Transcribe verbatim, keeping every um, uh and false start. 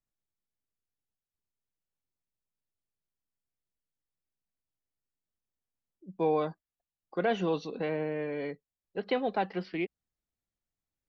Boa. Corajoso. É, eu tenho vontade de transferir.